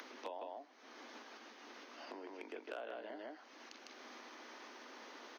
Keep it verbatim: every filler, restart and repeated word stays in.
ball. And we can get that in there.